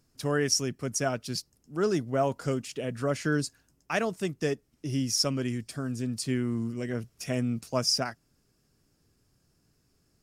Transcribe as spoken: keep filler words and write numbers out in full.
notoriously puts out just really well-coached edge rushers. I don't think that he's somebody who turns into like a ten plus sack